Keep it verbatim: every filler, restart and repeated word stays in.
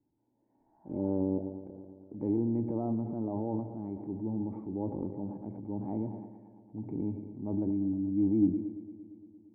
آه، ده غير ان انت بقى مثلا لو هو مثلا هيطلب لهم مشروبات او يطلب لهم هيطلب لهم حاجة، ممكن ايه المبلغ يزيد.